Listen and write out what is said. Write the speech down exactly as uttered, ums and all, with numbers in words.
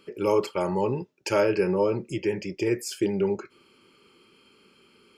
Laut Ramon Teil der neuen Identitätsfindung.